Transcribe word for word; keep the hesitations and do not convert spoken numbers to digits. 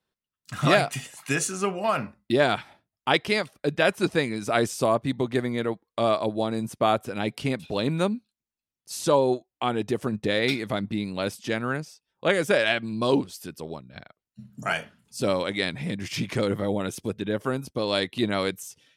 Yeah. Like, this is a one. Yeah. I can't. That's the thing is I saw people giving it a, a one in spots, and I can't blame them. So on a different day, if I'm being less generous, like I said, at most it's a one and a half. Right. So again, hand your cheat code if I want to split the difference. But like, you know, it's